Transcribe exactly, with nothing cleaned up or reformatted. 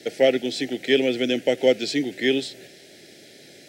É fardo com cinco quilos, mas vendemos pacote de cinco quilos.